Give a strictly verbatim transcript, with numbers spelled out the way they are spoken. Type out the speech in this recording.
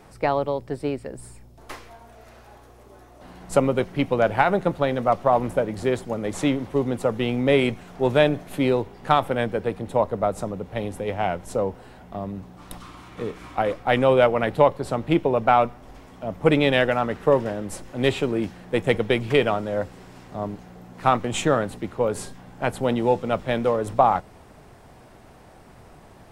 skeletal diseases. Some of the people that haven't complained about problems that exist, when they see improvements are being made, will then feel confident that they can talk about some of the pains they have. So um, it, I, I know that when I talk to some people about uh, putting in ergonomic programs, initially they take a big hit on their um, comp insurance, because that's when you open up Pandora's box.